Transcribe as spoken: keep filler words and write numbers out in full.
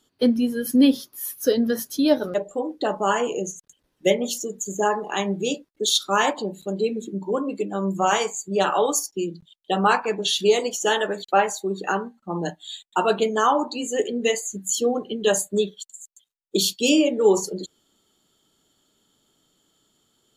in dieses Nichts zu investieren. Der Punkt dabei ist, wenn ich sozusagen einen Weg beschreite, von dem ich im Grunde genommen weiß, wie er ausgeht, da mag er beschwerlich sein, aber ich weiß, wo ich ankomme. Aber genau diese Investition in das Nichts, ich gehe los und ich